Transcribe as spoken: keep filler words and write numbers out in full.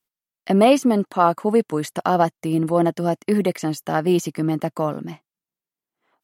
Amazement Park-huvipuisto avattiin vuonna tuhatyhdeksänsataaviisikymmentäkolme.